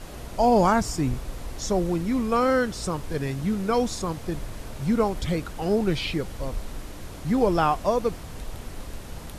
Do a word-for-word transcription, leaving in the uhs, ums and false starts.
Oh, I see. So when you learn something and you know something, you don't take ownership of it. You allow other